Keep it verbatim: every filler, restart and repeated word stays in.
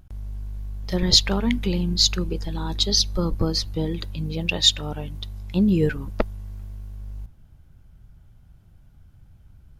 The restaurant claims to be the largest purpose-built Indian restaurant in Europe.